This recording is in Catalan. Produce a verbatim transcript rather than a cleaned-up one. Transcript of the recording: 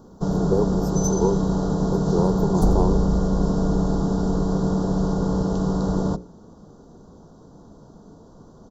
Veu que s'ha sabut actuar com a tal.